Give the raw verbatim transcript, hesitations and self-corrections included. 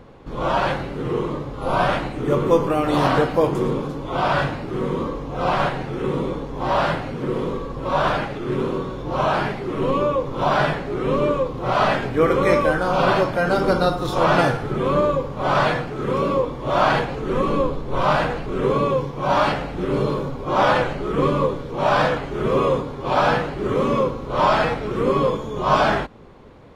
जप प्राणी जप जुड़ के कहना जो कहना करना तो सुनना है।